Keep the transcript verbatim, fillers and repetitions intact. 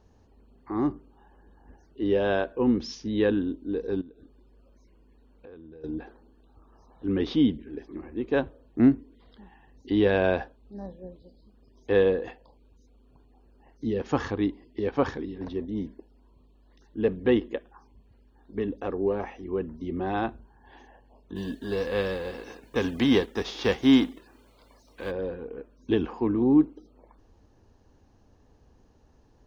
ها يا أمس يا ال ال ال المجيد الاثنين هذيك يا آه يا فخري يا فخري الجديد لبيك بالأرواح والدماء تلبية الشهيد للخلود